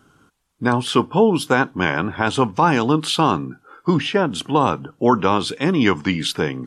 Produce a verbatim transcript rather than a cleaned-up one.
Now suppose that man has a violent son, who sheds blood, or does any of these things,